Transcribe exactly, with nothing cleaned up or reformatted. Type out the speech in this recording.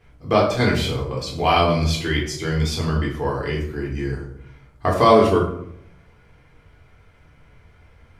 About ten or so of us, wild in the streets during the summer before our eighth grade year. Our fathers were